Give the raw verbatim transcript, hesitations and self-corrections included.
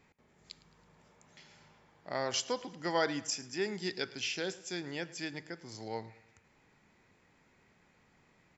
Что тут говорить? Деньги – это счастье, нет денег – это зло.